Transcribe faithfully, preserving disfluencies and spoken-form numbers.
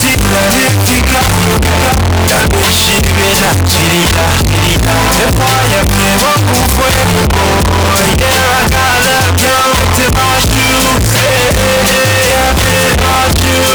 Tika, tabishimira kirira tefaya meba kukwego yagala byose bashyuze